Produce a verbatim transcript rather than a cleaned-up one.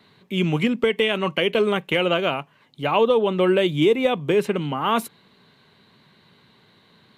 ಈ ಮುಗಿಲ್ಪೇಟೆ ಅನ್ನೋ ಟೈಟಲ್ನ ಕೇಳಿದಾಗ ಯಾವುದೋ ಒಂದೊಳ್ಳೆ ಏರಿಯಾ ಬೇಸ್ಡ್ ಮಾಸ್